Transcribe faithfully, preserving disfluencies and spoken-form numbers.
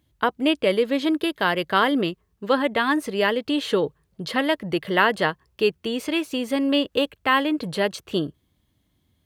अपने टेलीविशन के कार्यकाल में, वह डांस रियैलिटी शो, झलक दिखला जा के तीसरे सीज़न में एक टैलेंट जज थीं।